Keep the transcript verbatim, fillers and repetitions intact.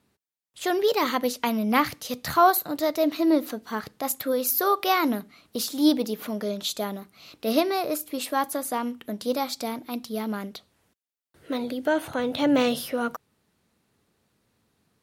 Schon wieder habe ich eine Nacht hier draußen unter dem Himmel verbracht. Das tue ich so gerne. Ich liebe die funkelnden Sterne. Der Himmel ist wie schwarzer Samt und jeder Stern ein Diamant. Mein lieber Freund Herr Melchior,